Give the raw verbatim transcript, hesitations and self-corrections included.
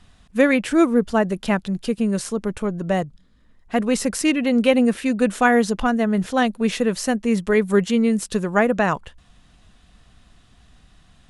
"Very true," replied the captain, kicking a slipper toward the bed. "Had we succeeded in getting a few good fires upon them in flank, we should have sent these brave Virginians to the right about."